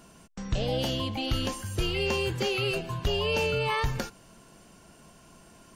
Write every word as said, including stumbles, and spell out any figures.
A, B, C, D, E,